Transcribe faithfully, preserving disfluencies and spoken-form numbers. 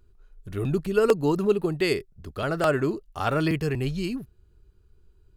రెండు కిలోల గోధుమలు కొంటే దుకాణదారుడు అర లీటరు నెయ్యి